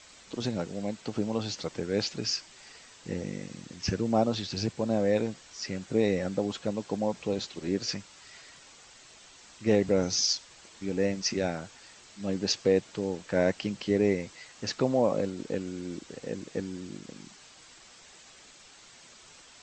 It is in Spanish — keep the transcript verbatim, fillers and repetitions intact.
nosotros en algún momento fuimos los extraterrestres. Eh, el ser humano, si usted se pone a ver, siempre anda buscando cómo autodestruirse. Guerras, violencia, no hay respeto, cada quien quiere, es como el, el, el, el